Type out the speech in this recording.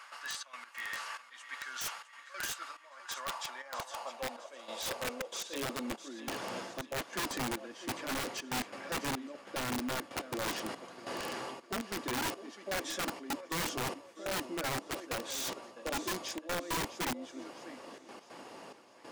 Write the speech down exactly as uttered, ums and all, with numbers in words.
this time of year is because most of the lights are actually out and on the fees and not sealed in the groove, and by treating with this you can actually heavily knock down the mount population. All we do is quite simply press on a third mount of this on each line of fees with the feet.